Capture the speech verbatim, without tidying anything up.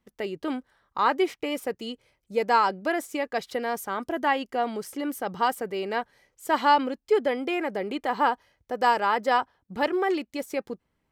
परिवर्तयितुम् आदिष्टे सति, यदा अक्बरस्य कश्चन साम्प्रदायिकमुस्लिम्सभासदेन सः मृत्युदण्डेन दण्डितः, तदा राजा भर्मल् इत्यस्य पुत्रः